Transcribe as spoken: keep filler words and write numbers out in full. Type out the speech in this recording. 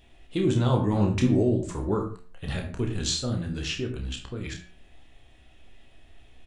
He was now grown too old for work and had put his son in the ship in his place.